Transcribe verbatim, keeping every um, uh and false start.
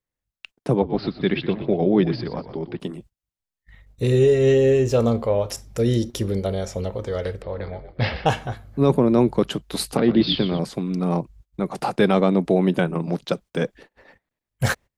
タバコ吸ってる人の方が多いですよ、圧倒的に。ええー、じゃあなんか、ちょっといい気分だね。そんなこと言われると、俺も。だからなんかちょっとスタイリッシュな、そんな、なんか縦長の棒みたいなの持っちゃって、